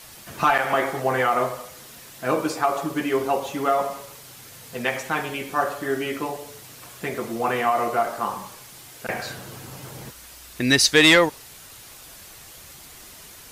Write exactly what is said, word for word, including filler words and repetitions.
Hi, I'm Mike from one A Auto. I hope this how-to video helps you out. And next time you need parts for your vehicle, think of one A auto dot com. Thanks. In this video,